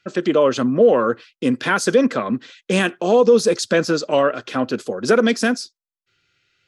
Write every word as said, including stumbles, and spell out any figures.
fifty dollars or more in passive income, and all those expenses are accounted for. Does that make sense?